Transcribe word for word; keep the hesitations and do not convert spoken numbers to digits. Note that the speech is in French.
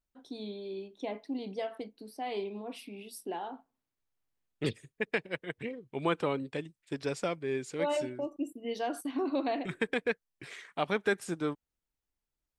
qui, qui a tous les bienfaits de tout ça et moi je suis juste là. Au moins, t'es en Italie, c'est déjà ça, mais c'est vrai que Ouais, je c'est... pense que c'est déjà ça, ouais. Après, peut-être c'est de